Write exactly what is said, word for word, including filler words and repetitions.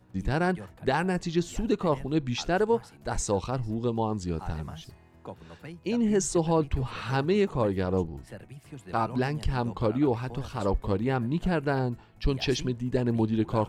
دیترن، در نتیجه سود کارخونه بیشتره و دست آخر حقوق ما هم زیادتر میشه. این حس و حال تو همه کارگرا بود. قبلا کمکاری و حتی خرابکاری هم میکردن، چون چشم دیدن مدیر کار